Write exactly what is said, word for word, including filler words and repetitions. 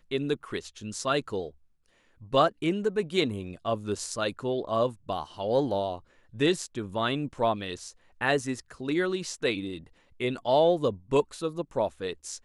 in the Christian cycle. But in the beginning of the cycle of Baha'u'llah, this divine promise, as is clearly stated in all the books of the prophets,